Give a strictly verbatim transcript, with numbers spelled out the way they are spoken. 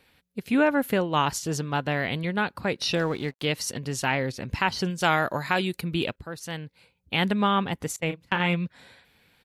If you ever feel lost as a mother and you're not quite sure what your gifts and desires and passions are, or how you can be a person and a mom at the same time,